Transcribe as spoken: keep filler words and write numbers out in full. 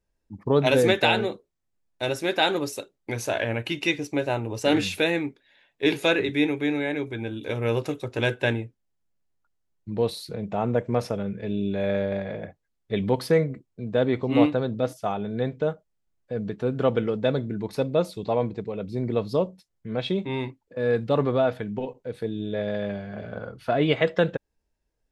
المفروض انا سمعت انت. عنه انا سمعت عنه بس بس يعني اكيد كده سمعت عنه، بس انا مش فاهم ايه الفرق بينه وبينه يعني وبين ال- الرياضات القتالية التانية. بص انت عندك مثلا ال- البوكسنج ده بيكون امم. معتمد بس على ان انت بتضرب اللي قدامك بالبوكسات بس، وطبعا بتبقوا لابسين جلافزات ماشي. امم. الضرب بقى في البق في ال- في اي حته انت